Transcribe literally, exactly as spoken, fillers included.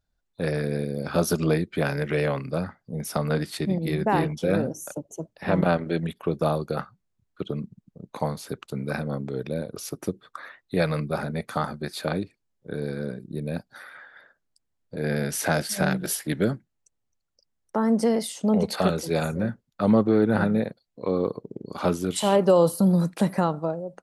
e, hazırlayıp yani reyonda insanlar içeri Hmm, belki böyle girdiğinde ıslatıp. hemen bir mikrodalga fırın konseptinde hemen böyle ısıtıp yanında hani kahve çay e, yine e, self Evet. servis gibi Bence şuna o dikkat tarz yani. etsin. Ama böyle hani o hazır Çay da olsun mutlaka bu arada.